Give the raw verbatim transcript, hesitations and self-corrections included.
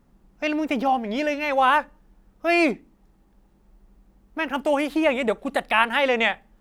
เฮ้ยแล้วมึงจะยอมอย่างนี้เลยไงวะเฮ้ยแม่งทำตัวเหี้ยๆอย่างนี้เดี๋ยวกูจัดการให้เลยเนี่ย